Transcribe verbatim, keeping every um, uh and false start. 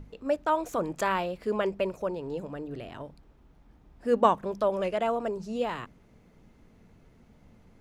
ไม่ต้องสนใจคือมันเป็นคนอย่างนี้ของมันอยู่แล้วคือบอกตรงๆเลยก็ได้ว่ามันเหี้ย